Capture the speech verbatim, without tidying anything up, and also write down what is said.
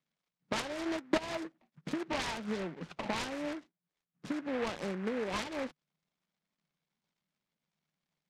By the end of the day, people out here was crying. People were in need. I didn't